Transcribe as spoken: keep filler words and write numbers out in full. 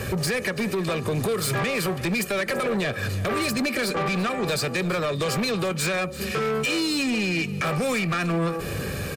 Dotzè capítol del concurs més optimista de Catalunya. Avui és dimecres dinou de setembre del dos mil dotze i avui, Manu,